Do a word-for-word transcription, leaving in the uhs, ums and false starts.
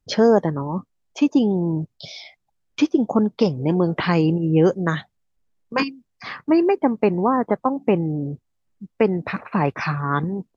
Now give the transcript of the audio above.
เชิดอะเนาะที่จริงที่จริงคนเก่งในเมืองไทยมีเยอะนะไม่ไม่ไม่จำเป็นว่าจะต้องเป็นเป็นพรรคฝ่ายค้าน